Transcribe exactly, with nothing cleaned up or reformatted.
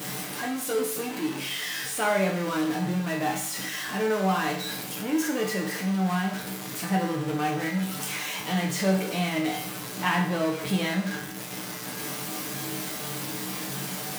I'm so sleepy. Sorry everyone, I'm doing my best. I don't know why. Maybe it's because I took, you know why? I had a little bit of migraine. And I took an Advil P M.